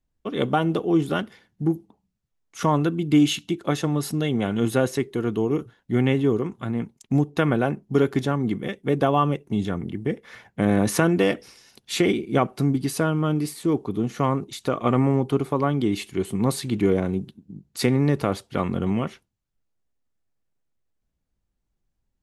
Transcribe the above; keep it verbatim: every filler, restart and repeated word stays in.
Ya ben de o yüzden bu şu anda bir değişiklik aşamasındayım, yani özel sektöre doğru yöneliyorum. Hani muhtemelen bırakacağım gibi ve devam etmeyeceğim gibi. Ee, sen de şey yaptın, bilgisayar mühendisliği okudun. Şu an işte arama motoru falan geliştiriyorsun. Nasıl gidiyor yani? Senin ne tarz planların var?